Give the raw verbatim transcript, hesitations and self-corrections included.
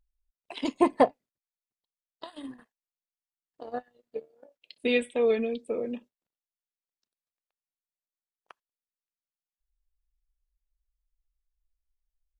Ay, no. Sí, está bueno, está bueno.